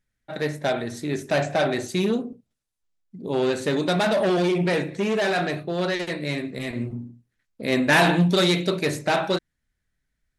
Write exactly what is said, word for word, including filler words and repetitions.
establecido, está establecido o de segunda mano, o invertir a lo mejor en, en, en, en algún proyecto que está por